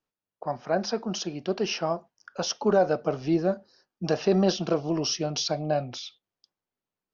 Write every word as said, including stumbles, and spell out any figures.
Quan França aconseguí tot això, es curà de per vida de fer més revolucions sagnants.